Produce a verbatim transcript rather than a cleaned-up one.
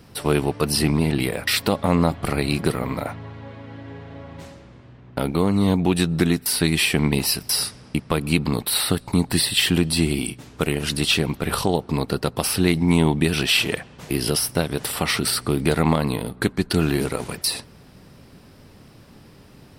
своего подземелья, что она проиграна. Агония будет длиться еще месяц, и погибнут сотни тысяч людей, прежде чем прихлопнут это последнее убежище и заставят фашистскую Германию капитулировать.